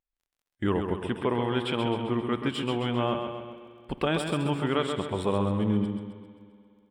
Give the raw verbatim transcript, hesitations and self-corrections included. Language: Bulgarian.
Европа Клипър, въвлечена в бюрократична война, потайнствен нов играч на пазара на мини